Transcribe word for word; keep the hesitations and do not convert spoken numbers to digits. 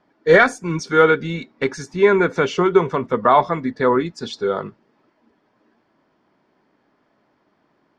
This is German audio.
Erstens würde die existierende Verschuldung von Verbrauchern die Theorie zerstören.